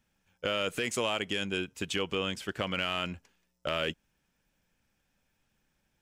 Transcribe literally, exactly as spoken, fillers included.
Uh, thanks a lot again to, to Jill Billings for coming on. Uh,